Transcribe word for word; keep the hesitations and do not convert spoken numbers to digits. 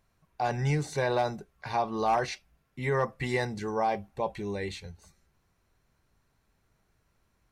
and New Zealand have large European-derived populations.